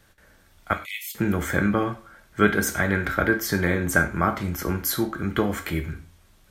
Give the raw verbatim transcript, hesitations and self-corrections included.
Am elften November wird es einen traditionellen Sankt Martins-Umzug im Dorf geben.